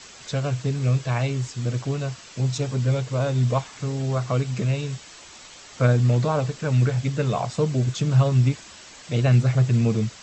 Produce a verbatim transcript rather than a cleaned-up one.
تشغل فيلم لو انت عايز في البلكونه وانت شايف قدامك بقى البحر وحواليك جناين. فالموضوع على فكره مريح جدا للاعصاب، وبتشم هوا نضيف بعيد عن زحمه المدن.